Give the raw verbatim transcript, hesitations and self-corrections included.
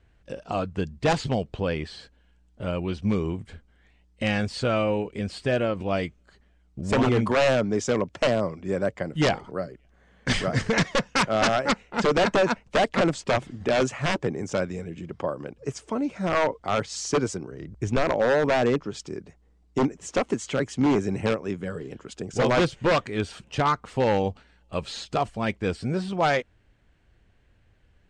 uh, the decimal place uh, was moved. And so instead of like sending one... a gram, they sell a pound. Yeah, that kind of yeah. thing. Right. Right. uh, so that does, that kind of stuff does happen inside the Energy Department. It's funny how our citizenry is not all that interested in stuff that strikes me as inherently very interesting. So well, like, this book is chock full of stuff like this, and this is why